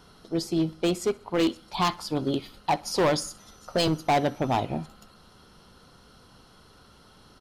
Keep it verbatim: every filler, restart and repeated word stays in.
receive basic rate tax relief at source claimed by the provider.